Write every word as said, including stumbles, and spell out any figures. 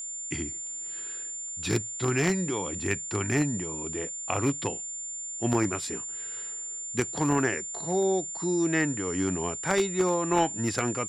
ジェット燃料はジェット燃料であると思いますよ。でこのね航空燃料いうのは大量の二酸化